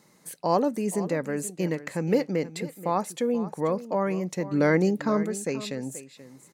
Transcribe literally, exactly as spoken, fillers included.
All of these endeavors in a commitment to fostering growth-oriented learning conversations